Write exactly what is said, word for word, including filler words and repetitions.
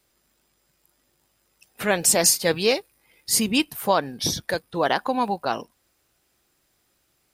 Francesc Xavier Civit Fons, que actuarà com a vocal.